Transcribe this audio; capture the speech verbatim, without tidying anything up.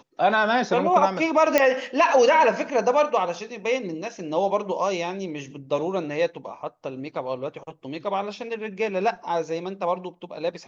انا ماشي، انا فاللي هو ممكن اعمل. اوكي برضه يعني. لا وده على فكره ده برضه علشان يبين للناس ان هو برضه اه يعني مش بالضروره ان هي تبقى حاطه الميك اب او دلوقتي يحطوا ميك اب علشان الرجاله، لا زي ما انت برضه بتبقى لابس